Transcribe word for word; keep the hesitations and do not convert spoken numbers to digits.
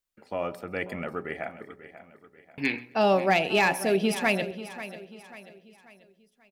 Claude, so they can never be happy. Mhm. Oh, right. Yeah. So he's trying to. He's trying to. He's trying to. He's trying to.